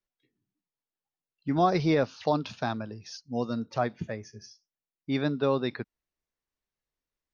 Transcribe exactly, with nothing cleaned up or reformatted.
You might hear font families more than typefaces, even though they could